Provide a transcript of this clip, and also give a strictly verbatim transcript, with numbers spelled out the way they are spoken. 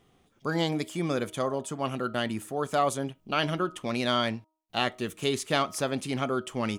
bringing the cumulative total to one hundred ninety-four thousand nine hundred twenty-nine. Active case count one thousand seven hundred twenty.